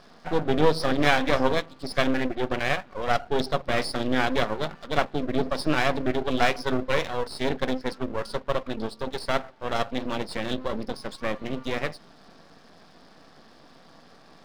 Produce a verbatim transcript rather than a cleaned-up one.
आपको वीडियो समझ में आ गया होगा कि किस कारण मैंने वीडियो बनाया और आपको इसका प्राइस समझ में आ गया होगा। अगर आपको वीडियो पसंद आया तो वीडियो को लाइक जरूर करें और शेयर करें फेसबुक व्हाट्सएप पर अपने दोस्तों के साथ। और आपने हमारे चैनल को अभी तक सब्सक्राइब नहीं किया है